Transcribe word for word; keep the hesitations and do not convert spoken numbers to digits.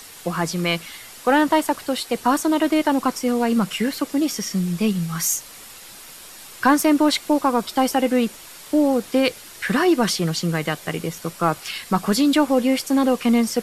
をはじめ、コロナ対策としてパーソナルデータの活用は今急速に進んでいます。感染防止効果が期待される一方で、プライバシーの侵害であったりですとか、まあ、個人情報流出などを懸念す